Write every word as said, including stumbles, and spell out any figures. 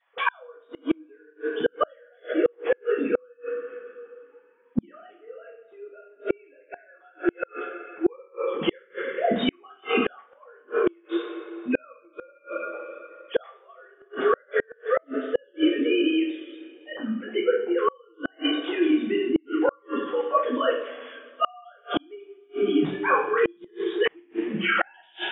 power to the user, to the player. You don't have to do it. You know, I really like to uh, see that kind of reminds me of what character that you want to see John Waters use. No, uh, John Waters is a director from the seventies and eighties, and particularly the early nineties too. He's been, he's been working his whole fucking life. Uh, he makes movies outrageous and trash.